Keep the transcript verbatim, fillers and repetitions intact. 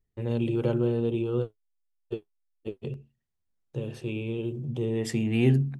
en el libre albedrío de, de- de decidir, de decidir